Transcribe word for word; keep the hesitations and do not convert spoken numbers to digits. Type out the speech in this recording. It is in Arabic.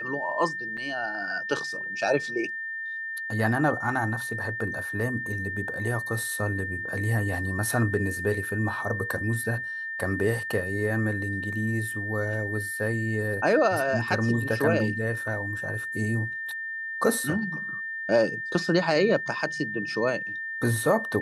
بيعملوها قصد ان هي تخسر، مش عارف ليه. يعني انا انا عن نفسي بحب الافلام اللي بيبقى ليها قصه، اللي بيبقى ليها يعني مثلا بالنسبه لي فيلم حرب كرموز ده كان بيحكي ايام الانجليز و... وازاي ايوه، حسين حادثه كرموز ده كان دنشواي. بيدافع ومش عارف ايه و... قصه. مم. آه، القصه دي حقيقيه، بتاع حادثه دنشواي. بالظبط.